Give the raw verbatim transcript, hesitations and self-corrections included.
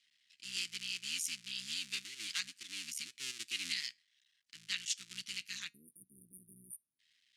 ඒදනේදී සිද්නීහි වෙබ්ලි අධිකරණය විසින් තීන්දුව කෙරිණ ධනුෂ්ක ගුණතිලක හට